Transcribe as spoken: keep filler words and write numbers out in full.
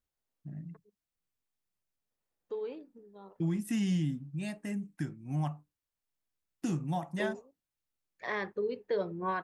Đấy. Túi. Rồi. Túi gì? Nghe tên tưởng ngọt. Tưởng ngọt nhá. Túi. À túi tưởng ngọt.